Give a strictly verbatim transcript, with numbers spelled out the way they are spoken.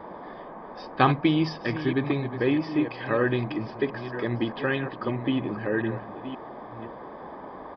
Stumpies exhibiting basic herding instincts can be trained to compete in herding.